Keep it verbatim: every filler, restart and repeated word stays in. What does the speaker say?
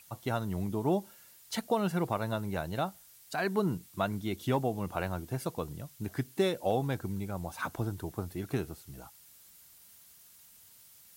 받게 하는 용도로 채권을 새로 발행하는 게 아니라 짧은 만기의 기업어음을 발행하기도 했었거든요. 근데 그때 어음의 금리가 뭐 사 퍼센트, 오 퍼센트 이렇게 됐었습니다.